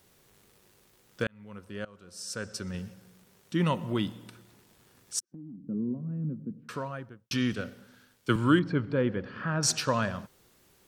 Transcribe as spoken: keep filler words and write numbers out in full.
Then one of the elders said to me, "Do not weep. See, the Lion of the tribe of Judah, the Root of David, has triumphed.